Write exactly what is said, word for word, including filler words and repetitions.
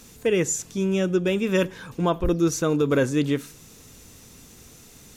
fresquinha do Bem Viver, uma produção do Brasil de